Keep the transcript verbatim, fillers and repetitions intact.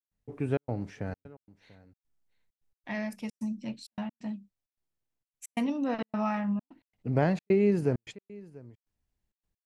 Çok güzel olmuş yani. Evet, kesinlikle güzeldi. Senin böyle var mı? Ben şeyi izlemiştim.